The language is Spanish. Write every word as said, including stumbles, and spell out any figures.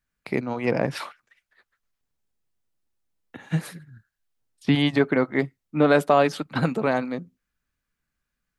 que no hubiera eso. Sí, yo creo que no la estaba disfrutando realmente.